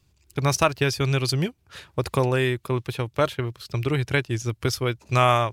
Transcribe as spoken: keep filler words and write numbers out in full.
На старті я цього не розумів. От коли, коли почав перший випуск, там другий, третій записувати на